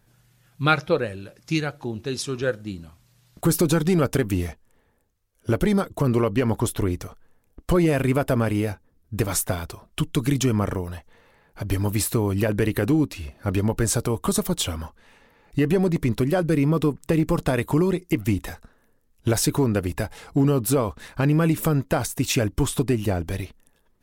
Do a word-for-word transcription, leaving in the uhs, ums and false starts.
Martorell ti racconta il suo giardino. Questo giardino ha tre vie. La prima quando lo abbiamo costruito. Poi è arrivata Maria, devastato, tutto grigio e marrone. Abbiamo visto gli alberi caduti, abbiamo pensato cosa facciamo? E abbiamo dipinto gli alberi in modo da riportare colore e vita. La seconda vita, uno zoo, animali fantastici al posto degli alberi.